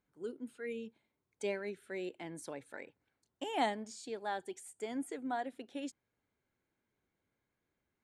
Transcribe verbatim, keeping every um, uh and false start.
gluten-free, dairy-free, and soy-free. And she allows extensive modification